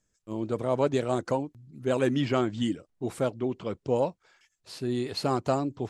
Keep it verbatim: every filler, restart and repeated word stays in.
On devrait avoir des rencontres vers la mi-janvier là, pour faire d'autres pas. C'est s'entendre pour